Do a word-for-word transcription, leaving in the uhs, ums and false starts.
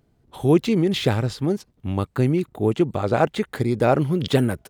ہو چی مِن شہرس منٛز مقٲمی کوچہ بازار چھ خریدارن ہُند جنت۔